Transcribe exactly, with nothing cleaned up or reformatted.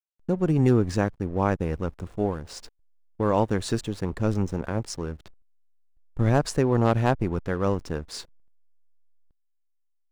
Nobody knew exactly why they had left the forest, where all their sisters and cousins and aunts lived. Perhaps they were not happy with their relatives.